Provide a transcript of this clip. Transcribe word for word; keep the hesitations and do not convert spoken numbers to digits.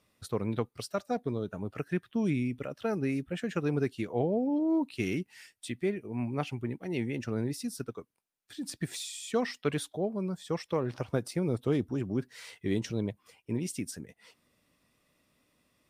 сторону не только про стартапы, но и там и про крипту, и про тренды, и про еще что-то. И мы такие, окей, теперь в нашем понимании венчурные инвестиции такой, в принципе, все, что рискованно, все, что альтернативно, то и пусть будет венчурными инвестициями.